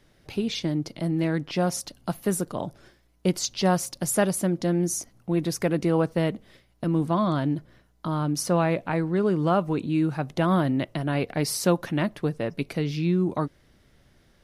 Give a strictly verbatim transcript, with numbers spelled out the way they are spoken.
patient and they're just a physical. It's just a set of symptoms. We just got to deal with it and move on. Um, so I, I really love what you have done, and I, I so connect with it because you are